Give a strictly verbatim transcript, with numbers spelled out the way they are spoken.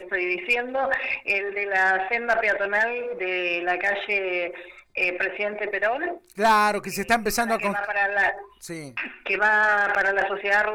estoy diciendo, el de la senda peatonal de la calle eh, Presidente Perón. Claro, que se está empezando a... Con... Que va para la, sí. que va para la Sociedad